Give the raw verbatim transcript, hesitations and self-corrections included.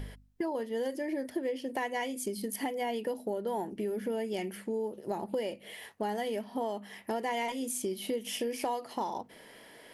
就我觉得，就是特别是大家一起去参加一个活动，比如说演出晚会，完了以后，然后大家一起去吃烧烤。